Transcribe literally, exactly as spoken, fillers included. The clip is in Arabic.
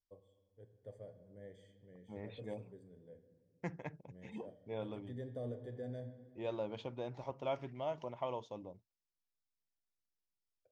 خلاص اتفقنا، ماشي ماشي ماشي هتحصل يلا. بإذن الله. ماشي. يلا بينا. هتبتدي انت ولا ابتدي انا؟ يلا يا باشا ابدأ انت، حط لاعب في دماغك وانا احاول اوصل له.